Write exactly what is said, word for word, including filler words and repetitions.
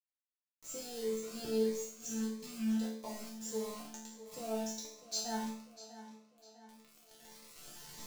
This is the end of the first chapter.